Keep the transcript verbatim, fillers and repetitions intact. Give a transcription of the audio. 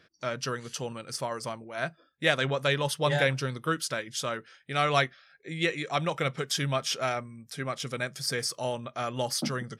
uh, during the tournament, as far as I'm aware. Yeah, they they lost one yeah. game during the group stage. So, you know, like, yeah, I'm not going to put too much um too much of an emphasis on a loss during the